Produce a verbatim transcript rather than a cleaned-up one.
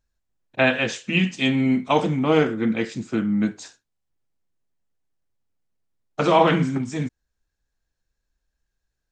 Äh, er spielt in, auch in neueren Actionfilmen mit. Also auch in, in